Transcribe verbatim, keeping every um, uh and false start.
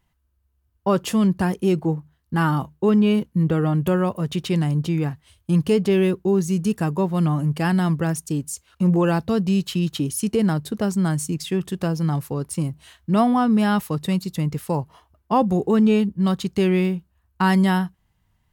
ọchụnta ego na onye ndọrọndọrọ ọchịchị Naịjirịa nke jere ozi dịka gọvanọ nke Anambra steeti ugboro atọ dị iche iche site na two thousand six ruo two thousand fourteen. N'ọnwa Mee afọ twenty twenty-four, ọ bụ onye nọchitere anya